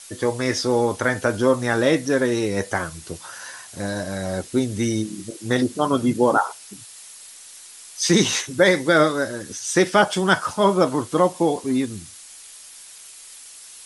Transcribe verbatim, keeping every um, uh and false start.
ci ho messo trenta giorni a leggere è tanto, eh, quindi me li sono divorati. Sì, beh, beh, se faccio una cosa purtroppo io